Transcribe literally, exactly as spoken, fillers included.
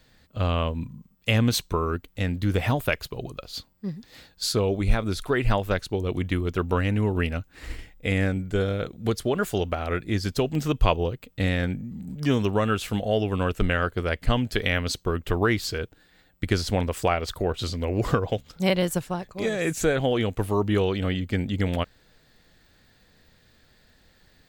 um, Amherstburg and do the Health Expo with us. Mm-hmm. So we have this great Health Expo that we do at their brand new arena. And uh, what's wonderful about it is it's open to the public, and you know the runners from all over North America that come to Amherstburg to race it, because it's one of the flattest courses in the world. It is a flat course. Yeah, it's that whole you know proverbial you know you can you can watch.